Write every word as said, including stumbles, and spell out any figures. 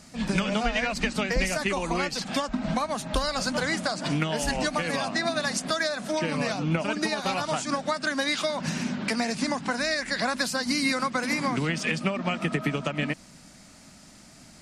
No, no me digas que esto es, es negativo, Luis. Tú, vamos, todas las entrevistas. No, es el tío más negativo va. de la historia del fútbol qué mundial. No. Un día ganamos uno cuatro y me dijo que merecimos perder, que gracias a Gigi o no perdimos. Luis, es normal que te pido también...